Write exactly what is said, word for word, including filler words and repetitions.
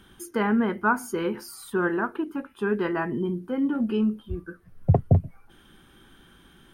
Le système est basé sur l'architecture de la Nintendo GameCube.